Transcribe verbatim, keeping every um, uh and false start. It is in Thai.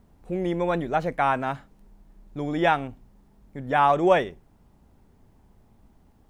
พรุ่งนี้เมื่อวันหยุดราชการนะรู้หรือยังหยุดยาวด้วย